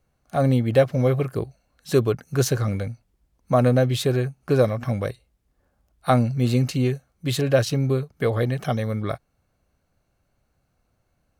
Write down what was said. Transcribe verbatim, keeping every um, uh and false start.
आंनि बिदा-फंबायफोरखौ जोबोद गोसोखांदों मानोना बिसोरो गोजानाव थांबाय। आं मिजिंथियो बिसोर दासिमबो बेवहायनो थानायमोनब्ला।